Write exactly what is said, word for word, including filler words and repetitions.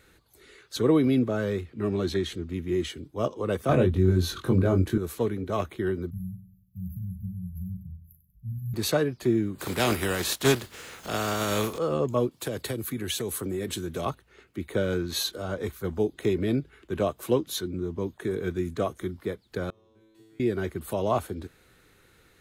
So what do we mean by normalization of deviation? Well, what I thought I'd do is come down to a floating dock here in the... Decided to come down here. I stood uh, about uh, ten feet or so from the edge of the dock, because uh, if a boat came in, the dock floats and the boat, uh, the dock could get, uh, and I could fall off into.